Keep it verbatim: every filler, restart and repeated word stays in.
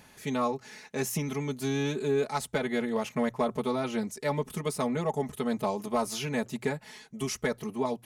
Afinal, a síndrome de uh, Asperger, eu acho que não é claro para toda a gente, é uma perturbação neurocomportamental de base genética do espectro do autismo